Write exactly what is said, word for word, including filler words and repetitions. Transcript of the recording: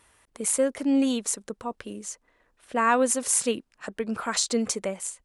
The silken leaves of the poppies, flowers of sleep, had been crushed into this.